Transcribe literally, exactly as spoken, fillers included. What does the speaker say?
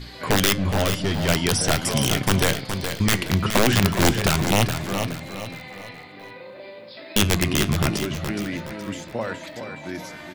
Kollegen Horche, Yair Sati und der Mac Inclusion Group danken, die er gegeben hat.